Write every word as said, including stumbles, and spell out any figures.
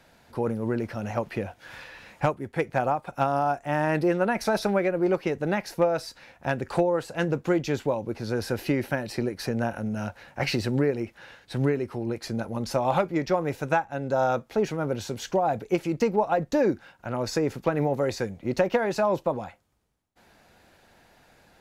Recording will really kind of help you help you pick that up. Uh, and in the next lesson we're going to be looking at the next verse and the chorus and the bridge as well, because there's a few fancy licks in that, and uh, actually some really some really cool licks in that one. So I hope you join me for that, and uh, please remember to subscribe if you dig what I do, and I'll see you for plenty more very soon. You take care of yourselves. Bye bye.